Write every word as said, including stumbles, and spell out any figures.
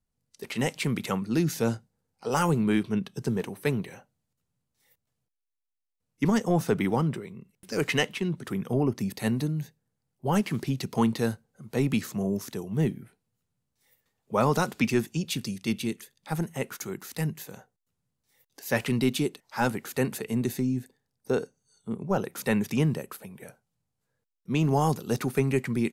The connection becomes looser, allowing movement of the middle finger. You might also be wondering, if there are connections between all of these tendons, why can Peter Pointer and Baby Small still move? Well, that's because each of these digits have an extra extensor. The second digit has extensor indices that, well, extends the index finger. Meanwhile, the little finger can be